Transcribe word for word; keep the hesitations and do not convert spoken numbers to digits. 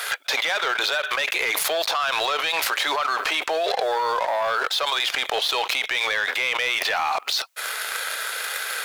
together, does that make a full-time living for two hundred people, or are some of these people still keeping their game A jobs?